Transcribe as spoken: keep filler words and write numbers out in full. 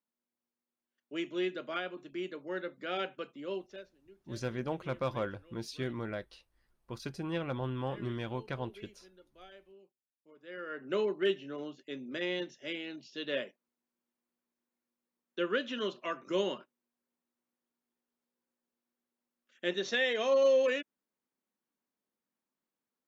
Vous avez donc la parole, Monsieur Molac, pour soutenir l'amendement numéro quarante-huit. The originals are gone. And to say, oh, it